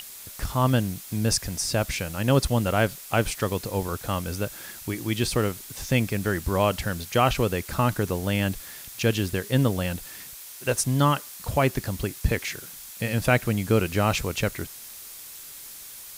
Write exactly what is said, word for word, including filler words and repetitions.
a common misconception, I know it's one that I've I've struggled to overcome, is that we, we just sort of think in very broad terms. Joshua, they conquer the land. Judges, they're in the land. That's not quite the complete picture. In fact, when you go to Joshua chapter